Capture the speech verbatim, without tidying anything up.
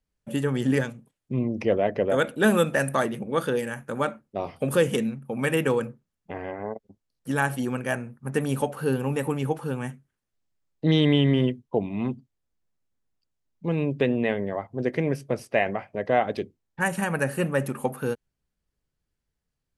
ที่จะมีเรื่องอืมเกือบแล้วเกือบแล้วแต่ว่าเรื่องโดนแตนต่อยนี่ผมก็เคยนะแต่ว่าเหรอผมเคยเห็นผมไม่ได้โดนอ่ากีฬาสีเหมือนกันมันจะมีคบเพลิงโรงเรียนคุณมีคบเพลิงไหมมีมีมีผมมันเป็นแนวไงวะมันจะขึ้นเป็นสแตนปะแล้วก็เอาจุดใช่ใช่มันจะขึ้นไปจุดคบเพลิง